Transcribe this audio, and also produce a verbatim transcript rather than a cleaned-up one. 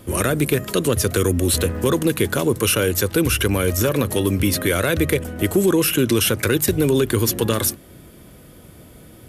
арабіки та двадцять робусти. Виробники кави пишаються тим, що мають зерна колумбійської арабіки, яку вирощують лише тридцять невеликих господарств.